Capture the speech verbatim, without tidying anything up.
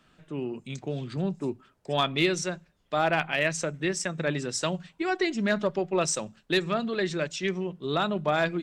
em conjunto com a mesa para essa descentralização e o atendimento à população, levando o legislativo lá no bairro